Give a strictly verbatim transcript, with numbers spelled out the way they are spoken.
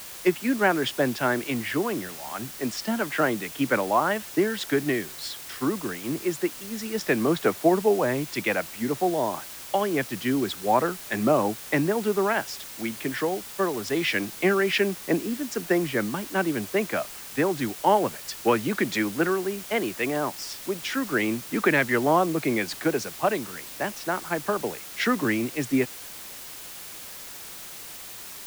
If you'd rather spend time enjoying your lawn instead of trying to keep it alive, there's good news. TruGreen is the easiest and most affordable way to get a beautiful lawn. All you have to do is water and mow, and they'll do the rest. Weed control, fertilization, aeration, and even some things you might not even think of. They'll do all of it, while you can do literally anything else. With TruGreen, you can have your lawn looking as good as a putting green. That's not hyperbole. TruGreen is the